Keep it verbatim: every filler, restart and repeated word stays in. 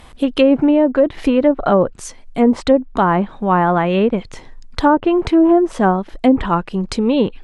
He gave me a good feed of oats and stood by while I ate it, talking to himself and talking to me.